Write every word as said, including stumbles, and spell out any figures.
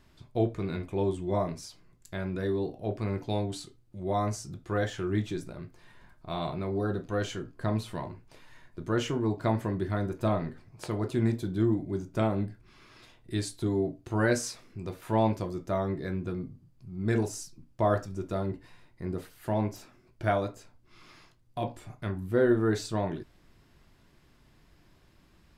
open and close once, and they will open and close once the pressure reaches them. Uh, now where the pressure comes from. The pressure will come from behind the tongue. So what you need to do with the tongue is to press the front of the tongue and the middle part of the tongue in the front palate up and very very strongly.